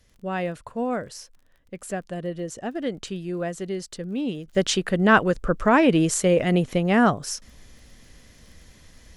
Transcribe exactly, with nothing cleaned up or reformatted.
Why, of course, except that it is evident to you as it is to me that she could not with propriety say anything else.